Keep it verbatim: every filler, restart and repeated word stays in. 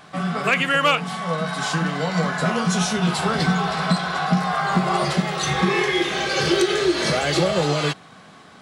Thank you very much. We'll have to shoot it one more time. We'll have to shoot it three. Ragland will let it.